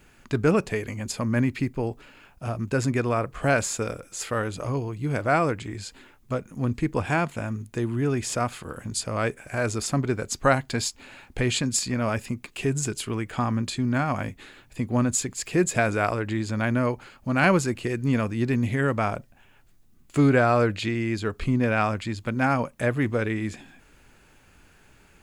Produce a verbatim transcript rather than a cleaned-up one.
debilitating. And so many people um, doesn't get a lot of press uh, as far as, oh, you have allergies. But when people have them, they really suffer. And so I, as a, somebody that's practiced patients, you know, I think kids, it's really common too now. I, I think one in six kids has allergies. And I know when I was a kid, you know, you didn't hear about food allergies or peanut allergies, but now everybody's